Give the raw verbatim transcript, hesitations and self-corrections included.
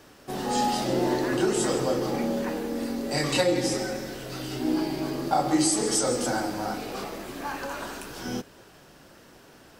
Producer, but in case I'll be sick sometime, right?